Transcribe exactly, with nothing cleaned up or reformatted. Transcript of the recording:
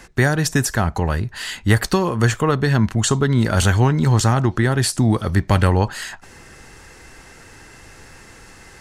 Piaristická kolej. Jak to ve škole během působení řeholního řádu piaristů vypadalo?